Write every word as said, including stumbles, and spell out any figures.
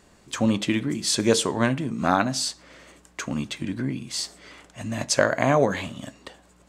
twenty-two degrees. So guess what we're going to do? Minus twenty-two degrees. And that's our hour hand.